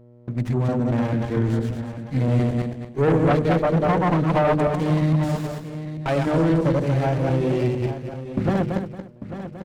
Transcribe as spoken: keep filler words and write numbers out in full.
between one of the managers, and we're right there by the phone call, and I noticed that they had a